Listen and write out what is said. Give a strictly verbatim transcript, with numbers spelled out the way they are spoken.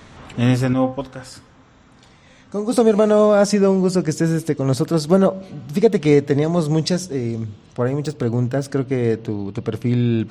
en este nuevo podcast. Con gusto, mi hermano, ha sido un gusto que estés este con nosotros. Bueno, fíjate que teníamos muchas, eh, por ahí muchas preguntas, creo que tu, tu perfil